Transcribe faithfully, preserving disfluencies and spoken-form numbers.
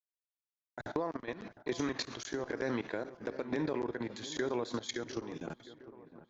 Actualment és una institució acadèmica dependent de l'Organització de les Nacions Unides.